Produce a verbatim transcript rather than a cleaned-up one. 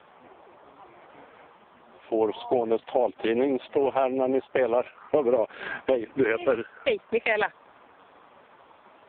Får Skånes taltidning stå här när ni spelar? Vad bra. Hej, du heter? Hej, Mikaela.